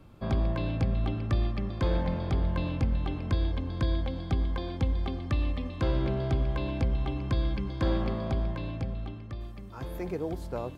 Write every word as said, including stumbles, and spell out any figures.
I think it all starts